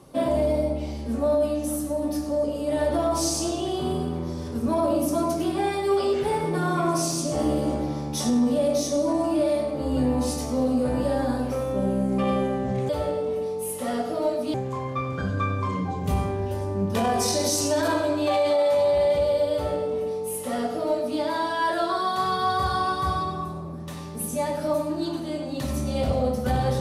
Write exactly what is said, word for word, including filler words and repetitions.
W moim smutku i radości, w moim zwątpieniu i pewności, czuję, czuję miłość Twoją Jahwe. Z taką wielką patrzysz na mnie, z taką wiarą, z jaką nigdy nikt nie odważy.